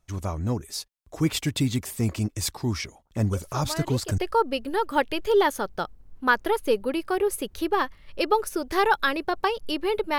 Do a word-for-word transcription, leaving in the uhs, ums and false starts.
without notice. Quick strategic thinking is crucial, and with obstacles କେତେକ ବିଘ୍ନ ଘଟିଥିଲା ସତ, ମାତ୍ର ସେଗୁଡ଼ିକରୁ ଶିଖିବା ଏବଂ ସୁଧାର ଆଣିବା ପାଇଁ ଇଭେଣ୍ଟ